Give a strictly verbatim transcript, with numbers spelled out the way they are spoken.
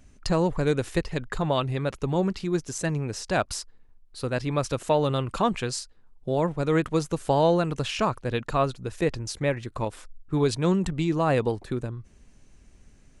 tell whether the fit had come on him at the moment he was descending the steps, so that he must have fallen unconscious, or whether it was the fall and the shock that had caused the fit in Smerdyakov, who was known to be liable to them.